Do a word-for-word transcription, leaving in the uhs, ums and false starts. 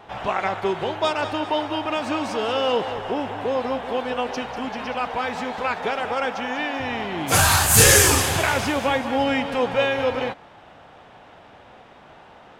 Barato bom, barato bom do Brasilzão. O Coro come na altitude de La Paz e o placar agora é de Brasil! Brasil vai muito bem, obrigado.